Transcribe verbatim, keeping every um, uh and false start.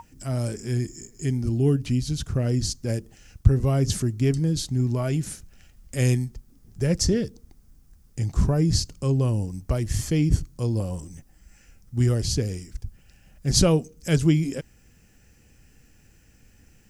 uh, in the Lord Jesus Christ that provides forgiveness, new life, and that's it. In Christ alone, by faith alone, we are saved. And so as we